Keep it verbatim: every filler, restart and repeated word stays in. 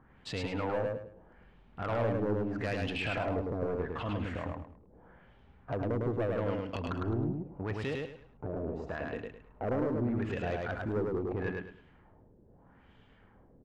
saying, you know what, I don't want to blow these guys and just try to understand where they're coming from. As much as I don't agree with it, I understand it. I don't agree with it. I, I feel like they could